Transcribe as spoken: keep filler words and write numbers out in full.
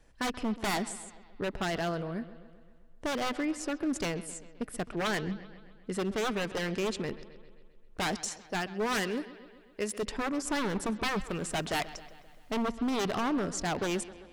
"I confess," replied Eleanor, "that every circumstance, except one, is in favor of their engagement, but that one is the total silence of both on the subject, and with Meade almost outweighs